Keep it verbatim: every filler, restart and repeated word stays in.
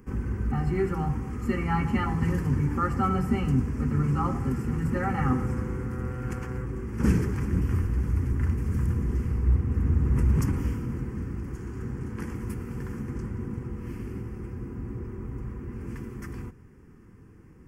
As usual, City Eye Channel News will be first on the scene with the results as soon as they're announced.